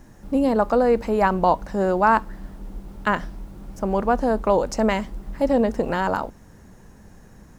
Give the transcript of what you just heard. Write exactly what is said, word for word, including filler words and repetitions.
นี่ไงเราก็เลยพยายามบอกเธอว่าอ่ะสมมุติว่าเธอโกรธใช่ไหมให้เธอนึกถึงหน้าเรา